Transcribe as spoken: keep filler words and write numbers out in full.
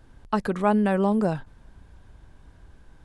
I could run no longer.